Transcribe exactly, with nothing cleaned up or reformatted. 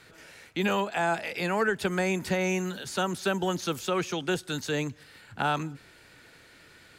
You know, uh, in order to maintain some semblance of social distancing, um,